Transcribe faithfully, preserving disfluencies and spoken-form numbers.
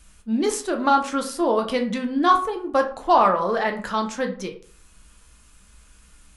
Mister Montresor can do nothing but quarrel and contradict.